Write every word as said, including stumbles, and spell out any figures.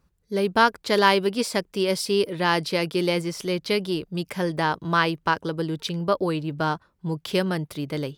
ꯂꯩꯕꯥꯛ ꯆꯂꯥꯏꯕꯒꯤ ꯁꯛꯇꯤ ꯑꯁꯤ ꯔꯥꯖ꯭ꯌꯒꯤ ꯂꯦꯖꯤꯁꯂꯦꯆꯔꯒꯤ ꯃꯤꯈꯜꯗ ꯃꯥꯏ ꯄꯥꯛꯂꯕ ꯂꯨꯆꯤꯡꯕ ꯑꯣꯏꯔꯤꯕ ꯃꯨꯈ꯭ꯌ ꯃꯟꯇ꯭ꯔꯤꯗ ꯂꯩ꯫